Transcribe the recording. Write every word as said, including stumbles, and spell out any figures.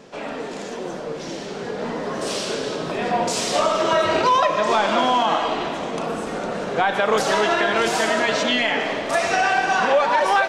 Давай, ну! Катя, руки, ручками, ручками начни! Вот, вот!